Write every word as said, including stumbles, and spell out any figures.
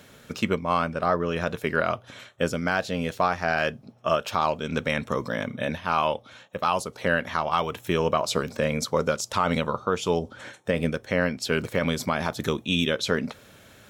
Keep in mind that I really had to figure out is imagining if I had a child in the band program and how, if I was a parent, how I would feel about certain things, whether that's timing of rehearsal, thinking the parents or the families might have to go eat at certain